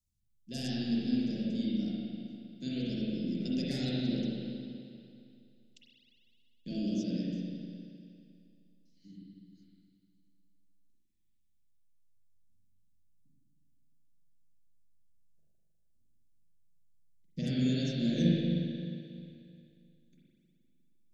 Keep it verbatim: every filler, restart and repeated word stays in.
لا اتنين وتلاتين لا اتنين وتلاتين يبقى انت كده على النقطة. يلا سلام. تعمل اسمها ايه؟